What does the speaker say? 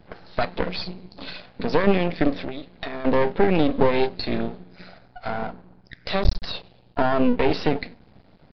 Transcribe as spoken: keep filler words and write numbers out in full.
vectors, because they're near field three, and they're a pretty neat way to uh, test on basic